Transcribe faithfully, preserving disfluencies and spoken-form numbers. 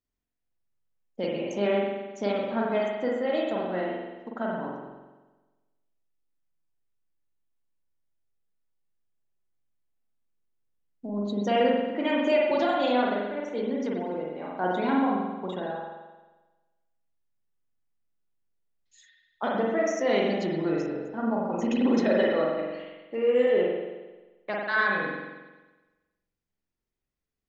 네, 제일, 제일 한 베스트 쓰리 정도에 속하는 것 같아요. 어, 진짜 이거 그냥 제 고전이에요. 넷플릭스 있는지 모르겠네요. 나중에 한번 보셔요. 아, 넷플릭스에 있는지 모르겠어요. 한번 검색해 보셔야 될 것 같아요. 그, 약간,